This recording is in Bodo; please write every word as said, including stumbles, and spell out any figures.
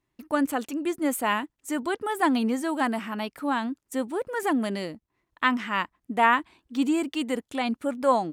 कनसाल्टिं बिजनेसआ जोबोद मोजाङैनो जौगानो हानायखौ आं जोबोद मोजां मोनो। आंहा दा गिदिर गिदिर क्लाइन्टफोर दं।